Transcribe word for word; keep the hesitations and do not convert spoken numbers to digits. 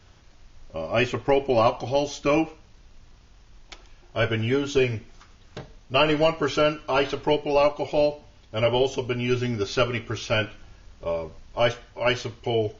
uh, isopropyl alcohol stove. I've been using ninety-one percent isopropyl alcohol, and I've also been using the seventy percent uh, isopropyl